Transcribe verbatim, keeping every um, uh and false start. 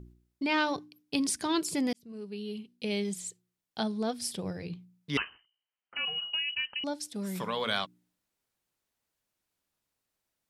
Now, ensconced in this movie is a love story. Yeah. Love story. Throw it out.